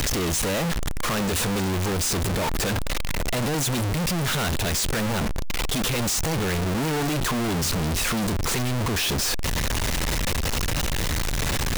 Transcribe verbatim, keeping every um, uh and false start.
tears there, cried the familiar voice of the doctor, and as with beating heart I sprang up, he came staggering wearily towards me through the clinging bushes.